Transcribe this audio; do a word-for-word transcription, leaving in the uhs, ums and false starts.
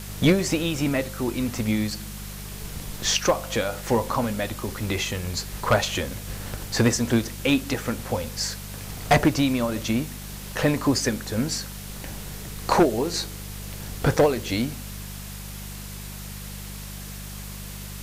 Use the Easy Medical Interviews structure for a common medical conditions question. So this includes eight different points: epidemiology, clinical symptoms, cause, pathology,